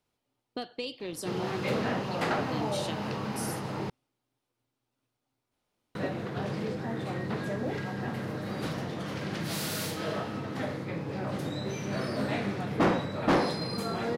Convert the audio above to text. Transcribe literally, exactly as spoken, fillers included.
But bakers are more important people than shepherds.